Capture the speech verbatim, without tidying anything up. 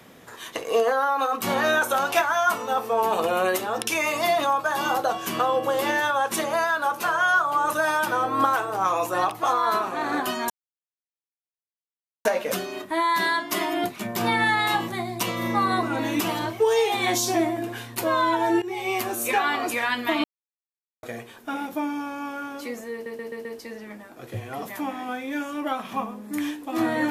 In the past I California came better, where I ten a thousand miles apart. Take it. I've been having fun, wishing for this. You're on, you're on my. Okay. Choose a, choose a different note. Okay. I'll for your heart.